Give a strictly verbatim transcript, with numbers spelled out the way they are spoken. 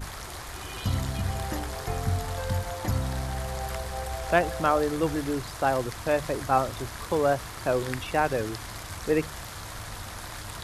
Thanks Marilyn, lovely blue style, the perfect balance of colour, tone and shadows. With a